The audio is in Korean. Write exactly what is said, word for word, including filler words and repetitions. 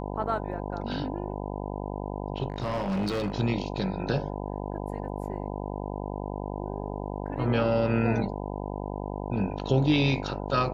바다뷰 약간. 좋다. 완전 분위기 있겠는데? 그치 그치. 음, 그리고 그러면 어, 음, 거기 갔다가